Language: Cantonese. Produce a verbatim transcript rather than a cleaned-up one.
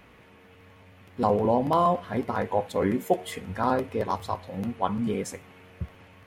流浪貓喺大角咀福全街嘅垃圾桶搵野食